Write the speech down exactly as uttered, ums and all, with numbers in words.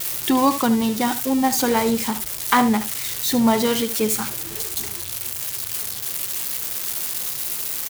Tuvo con ella una sola hija, Ana, su mayor riqueza.